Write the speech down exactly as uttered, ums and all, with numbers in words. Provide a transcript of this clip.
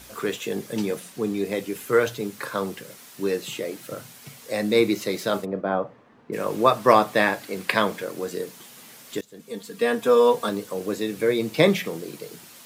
Christian, and you, when you had your first encounter with Schaeffer, and maybe say something about, you know, what brought that encounter? Was it just an incidental, or was it a very intentional meeting?